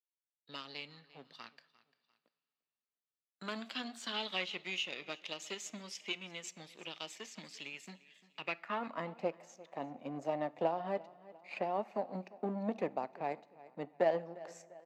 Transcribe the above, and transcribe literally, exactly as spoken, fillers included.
Marlene Hubrak. Man kann zahlreiche Bücher über Klassismus, Feminismus oder Rassismus lesen, aber kaum ein Text kann in seiner Klarheit, Schärfe und Unmittelbarkeit mit Bell Hooks